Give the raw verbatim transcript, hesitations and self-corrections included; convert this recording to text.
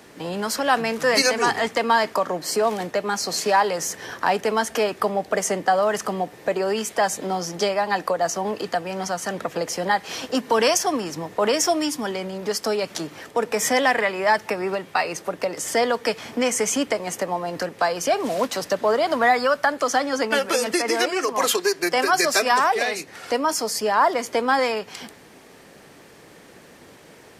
Y no solamente del tema, el tema de corrupción, en temas sociales, hay temas que como presentadores, como periodistas nos llegan al corazón y también nos hacen reflexionar. Y por eso mismo, por eso mismo, Lenín, yo estoy aquí, porque sé la realidad que vive el país, porque sé lo que necesita en este momento el país. Y hay muchos, te podría enumerar, llevo tantos años en el, en el periodismo. Por eso, de, de, temas de, de sociales, temas sociales, tema de...